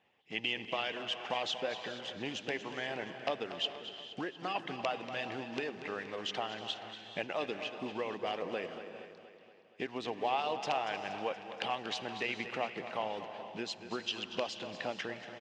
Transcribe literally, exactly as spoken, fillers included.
Indian fighters, prospectors, newspapermen, and others, written often by the men who lived during those times, and others who wrote about it later. It was a wild time in what Congressman Davy Crockett called this britches-bustin' country.